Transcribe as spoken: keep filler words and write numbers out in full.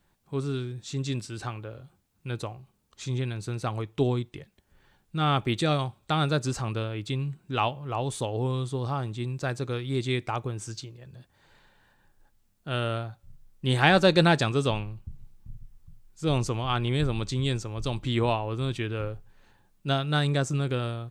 或是新进职场的那种新鲜人身上会多一点。那比较当然在职场的已经 老, 老手，或者说他已经在这个业界打滚十几年了，呃，你还要再跟他讲这种这种什么啊，你没什么经验什么这种屁话，我真的觉得那那应该是那个